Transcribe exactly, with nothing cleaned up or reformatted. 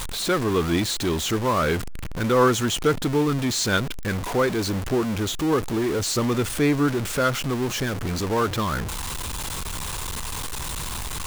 Several of these still survive, and are as respectable in descent and quite as important historically as some of the favored and fashionable champions of our time.